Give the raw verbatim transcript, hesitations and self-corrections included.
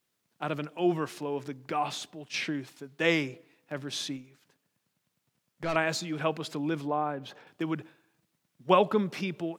out of an overflow of the gospel truth that they have received. God, I ask that you would help us to live lives that would welcome people